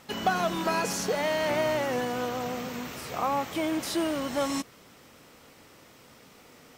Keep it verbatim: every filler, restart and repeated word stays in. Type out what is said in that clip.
by myself, talking to the